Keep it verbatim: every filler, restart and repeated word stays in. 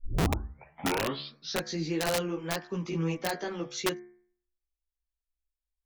S'exigirà a l'alumnat continuïtat en l'opció